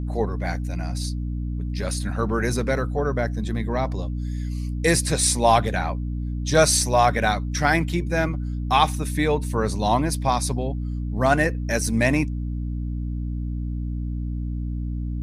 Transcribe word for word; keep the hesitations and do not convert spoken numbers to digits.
quarterback than us, with Justin Herbert is a better quarterback than Jimmy Garoppolo, is to slog it out. Just slog it out. Try and keep them off the field for as long as possible. Run it as many